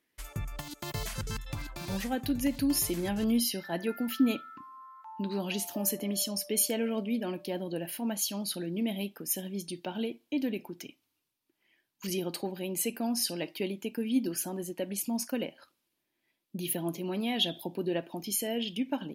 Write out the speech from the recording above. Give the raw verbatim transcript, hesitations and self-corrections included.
Bonjour à toutes et tous et bienvenue sur Radio Confiné. Nous enregistrons cette émission spéciale aujourd'hui dans le cadre de la formation sur le numérique au service du parler et de l'écouter. Vous y retrouverez une séquence sur l'actualité Covid au sein des établissements scolaires. Différents témoignages à propos de l'apprentissage du parler.